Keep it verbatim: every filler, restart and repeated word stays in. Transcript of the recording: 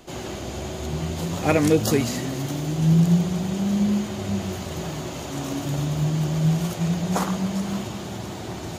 Adam, move please.